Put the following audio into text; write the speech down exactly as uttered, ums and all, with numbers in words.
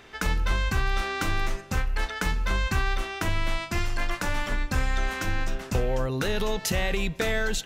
Four little teddy bears